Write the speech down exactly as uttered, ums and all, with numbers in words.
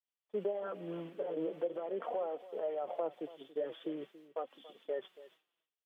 چې د درباري خواست یا خواست سیاسي خواست سیاسي